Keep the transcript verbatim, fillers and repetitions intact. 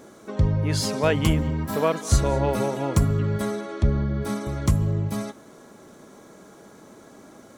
и своим Творцом.